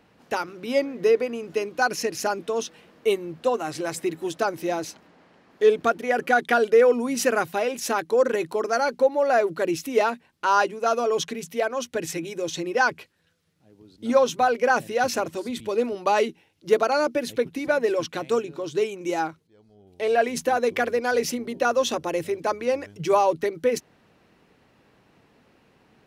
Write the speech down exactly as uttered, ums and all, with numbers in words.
también deben intentar ser santos en todas las circunstancias. El patriarca caldeo Luis Rafael Sacco recordará cómo la Eucaristía ha ayudado a los cristianos perseguidos en Irak. Y Osval Gracias, arzobispo de Mumbai, llevará la perspectiva de los católicos de India. En la lista de cardenales invitados aparecen también Joao Tempesta,